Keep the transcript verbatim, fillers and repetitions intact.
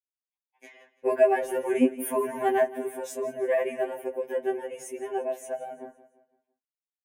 Poc abans de morir fou nomenat professor honorari de la Facultat de Medicina de Barcelona.